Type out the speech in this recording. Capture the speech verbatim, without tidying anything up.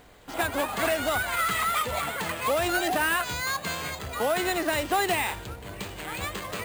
こっからそう小泉さん小泉さん急いで